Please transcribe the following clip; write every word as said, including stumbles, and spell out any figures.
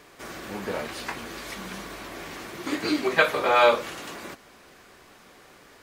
убирается. We have uh,